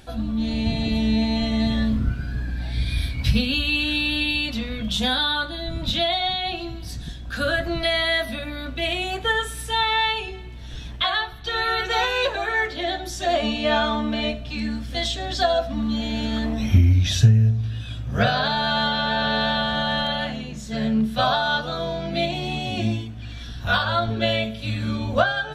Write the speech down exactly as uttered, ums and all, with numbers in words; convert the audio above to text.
Peter, John, and James could never be the same after they heard him say, I'll make you fishers of men. He said, rise and follow me, I'll make you one.